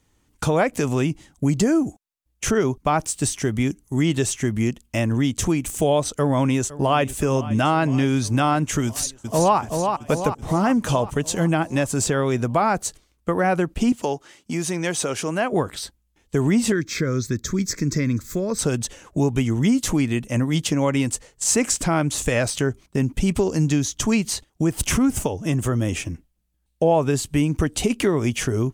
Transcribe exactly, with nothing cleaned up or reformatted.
Collectively, we do. True, bots distribute, redistribute, and retweet false, erroneous, lied-filled, non-news, non-truths a lot. A lot. But the prime culprits are not necessarily the bots, but rather people using their social networks. The research shows that tweets containing falsehoods will be retweeted and reach an audience six times faster than people-induced tweets with truthful information. All this being particularly true